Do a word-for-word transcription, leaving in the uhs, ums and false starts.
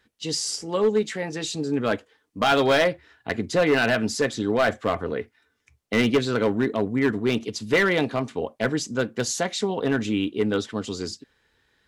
just slowly transitions into like, by the way, I can tell you're not having sex with your wife properly. And he gives it like a, re- a weird wink. It's very uncomfortable. Every the, the sexual energy in those commercials is